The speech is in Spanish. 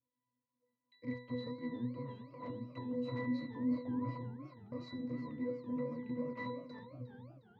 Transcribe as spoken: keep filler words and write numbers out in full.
Estos atributos, junto con sus físicos más curiosos, hacen de Goliath una máquina perfecta.